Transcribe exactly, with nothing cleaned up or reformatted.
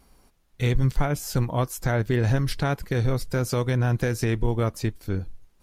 Ebenfalls zum Ortsteil Wilhelmstadt gehört der sogenannte Seeburger Zipfel.